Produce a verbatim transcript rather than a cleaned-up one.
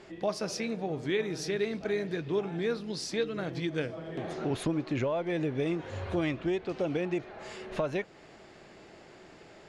possa se envolver e ser empreendedor mesmo cedo na vida. O Summit Jovem ele vem com o intuito também de fazer